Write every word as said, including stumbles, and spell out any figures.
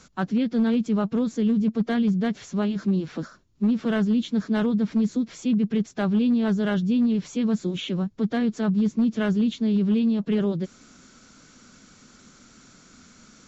Ответы на эти вопросы люди пытались дать в своих мифах. Мифы различных народов несут в себе представления о зарождении всего сущего, пытаются объяснить различные явления природы.